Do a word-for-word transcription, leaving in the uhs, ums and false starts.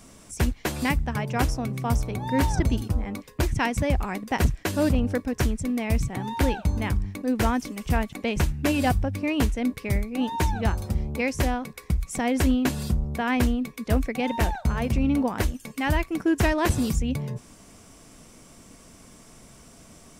Connect the hydroxyl and phosphate groups to B, and nucleotides they are the best, coding for proteins in their assembly. Now, move on to nitrogen base, made up of purines and purines. You got uracil, cytosine, thymine, and don't forget about iodine and guanine. Now that concludes our lesson, you see.